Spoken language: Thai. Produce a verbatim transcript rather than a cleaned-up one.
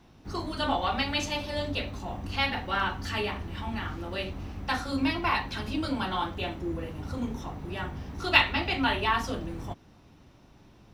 คือกูจะบอกว่าแม่งไม่ใช่แค่เรื่องเก็บของแค่แบบว่าขยะในห้องน้ำนะเว้ยแต่คือแม่งแบบทั้งที่มึงมานอนเตียงกูอะไรเงี้ยคือมึงขอกูยังคือแบบแม่งเป็นมารยาทส่วนหนึ่งของ